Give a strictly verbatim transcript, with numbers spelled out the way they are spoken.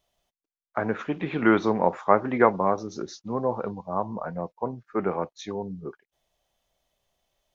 Eine friedliche Lösung auf freiwilliger Basis ist nur noch im Rahmen einer Konföderation möglich.